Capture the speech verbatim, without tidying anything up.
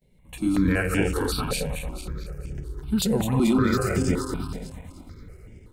to natural consumption. Here's a really easy thing.